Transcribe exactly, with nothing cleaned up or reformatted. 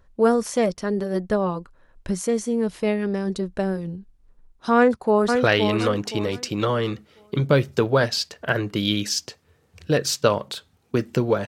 well set under the dog, possessing a fair amount of bone. Hindquarters play in nineteen eighty-nine in both the West and the East. Let's start with the West.